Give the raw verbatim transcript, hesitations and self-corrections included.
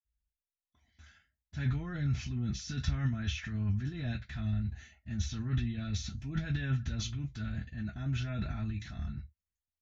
Tagore influenced sitar maestro Vilayat Khan and Sarodiyas Buddhadev Dasgupta and Amjad Ali Khan.